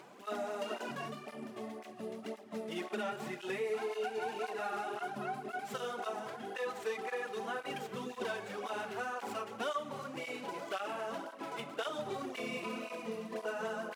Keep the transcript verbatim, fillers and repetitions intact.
E brasileira, samba, teu segredo na mistura de uma raça tão bonita e tão bonita.